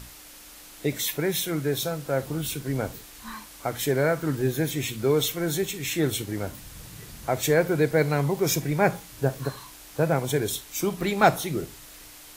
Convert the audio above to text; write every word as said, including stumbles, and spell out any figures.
Expresul de Santa Cruz suprimat. Acceleratul de zece și doisprezece și el suprimat. Acceleratul de Pernambuco suprimat. Da, da, da, da, am înțeles. Suprimat, sigur.